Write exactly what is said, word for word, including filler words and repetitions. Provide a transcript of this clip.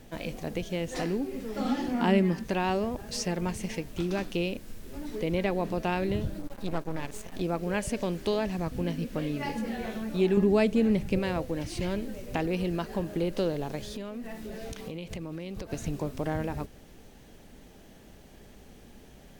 La estrategia de salud ha demostrado ser más efectiva que tener agua potable y vacunarse, y vacunarse con todas las vacunas disponibles. Y el Uruguay tiene un esquema de vacunación tal vez el más completo de la región en este momento que se incorporaron las vacunas.